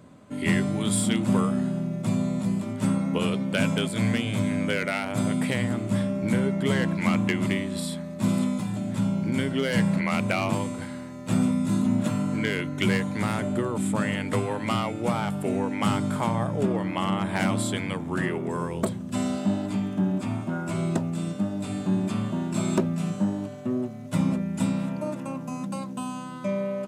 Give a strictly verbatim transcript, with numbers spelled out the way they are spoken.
It was super, but that doesn't mean that I can neglect my duties, neglect my dog, neglect my girlfriend or my wife or my car or my house in the real world.